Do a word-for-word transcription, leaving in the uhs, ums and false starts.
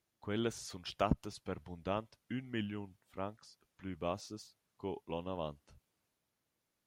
Quellas sun stattas per bundant ün milliun francs plü bassas co l'on avant.